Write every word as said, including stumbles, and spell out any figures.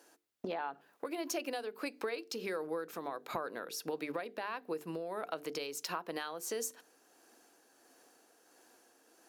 Yeah. We're going to take another quick break to hear a word from our partners. We'll be right back with more of the day's top analysis